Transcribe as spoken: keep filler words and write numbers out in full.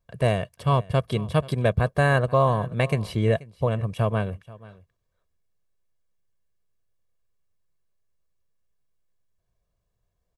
แต่ชอบชอบกินชอบกินแบบพาสต้าแล้วก็แมคแอนชีสอะพวกนั้นผมชอบมากเลย